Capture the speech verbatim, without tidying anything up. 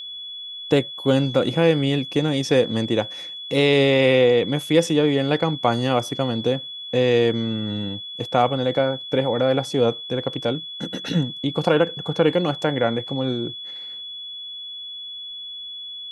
Te cuento, hija de mil, ¿qué no hice? Mentira. Eh, me fui así, yo vivía en la campaña, básicamente. Em, estaba a ponerle cada tres horas de la ciudad, de la capital. Y Costa Rica, Costa Rica no es tan grande, es como el...